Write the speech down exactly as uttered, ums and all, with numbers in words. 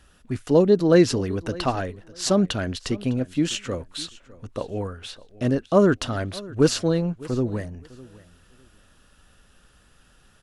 We floated lazily with the tide, sometimes taking a few strokes with the oars, and at other times whistling for the wind.